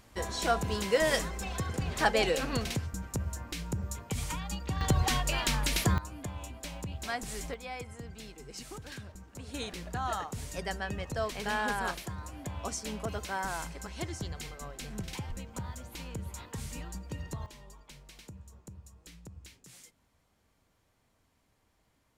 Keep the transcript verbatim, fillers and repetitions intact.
ショッピング、食べる、うん、まずとりあえずビールでしょビールと枝豆とかおしんことか結構ヘルシーなものが多いね、